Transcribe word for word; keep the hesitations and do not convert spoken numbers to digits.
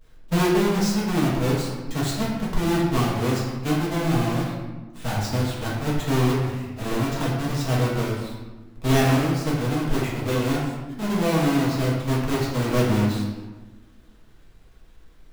To allow the signators to slip the correct numbers into the mouth, fastest rapid tool, and tightly saddles. The animals that will push the way off, and the warnings are to replace their weapons.